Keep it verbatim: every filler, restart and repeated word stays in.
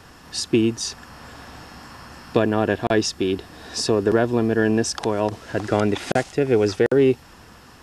speeds, but not at high speed. So the rev limiter in this coil had gone defective. It was very